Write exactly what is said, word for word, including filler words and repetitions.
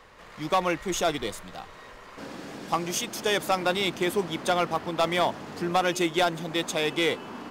유감을 표시하기도 했습니다. 광주시 투자협상단이 계속 입장을 바꾼다며 불만을 제기한 현대차에게